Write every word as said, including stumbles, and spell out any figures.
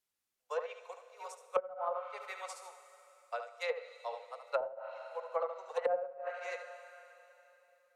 ಬರೀ ಕೊಟ್ಟಿ ವಸ್ತುಗಳನ್ನ ಮಾರೋಕೆ ಫೇಮಸ್ಸು. ಅದಕ್ಕೆ ಅವನ ಹತ್ರ ಕೊಂಡ್ಕೊಳ್ಳೋಕ್ಕೂ ಭಯ ಆಗುತ್ತೆ ನನಗೆ.